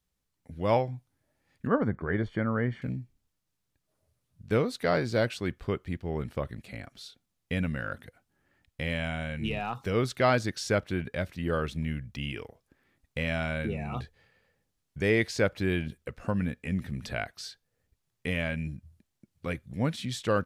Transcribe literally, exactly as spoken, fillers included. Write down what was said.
Well, you remember The Greatest Generation? Those guys actually put people in fucking camps in America. And yeah. those guys accepted F D R's New Deal. And yeah. they accepted a permanent income tax. And like once you start